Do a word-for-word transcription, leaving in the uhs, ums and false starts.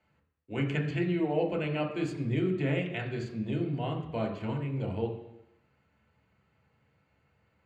We continue opening up this new day and this new month by joining the Holy